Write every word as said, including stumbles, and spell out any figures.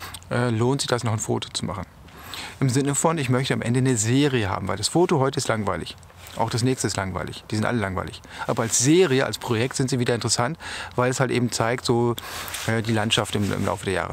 äh, lohnt sich das, noch ein Foto zu machen. Im Sinne von, ich möchte am Ende eine Serie haben, weil das Foto heute ist langweilig. Auch das nächste ist langweilig. Die sind alle langweilig. Aber als Serie, als Projekt sind sie wieder interessant, weil es halt eben zeigt, so äh, die Landschaft im, im Laufe der Jahre.